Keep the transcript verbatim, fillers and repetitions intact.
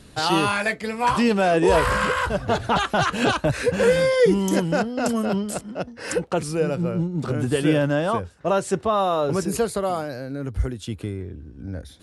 اه لك الماء ديما هذيك بقات نتغدد عليا انايا راه سي با. وما تنساش راه نربحوا لي تيكي للناس.